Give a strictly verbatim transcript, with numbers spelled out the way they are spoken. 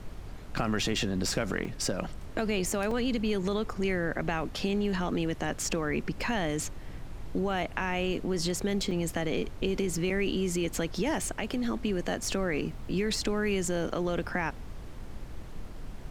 conversation and discovery. So okay, so I want you to be a little clearer about, can you help me with that story? Because what I was just mentioning is that it, it is very easy. It's like, yes, I can help you with that story. Your story is a, a load of crap.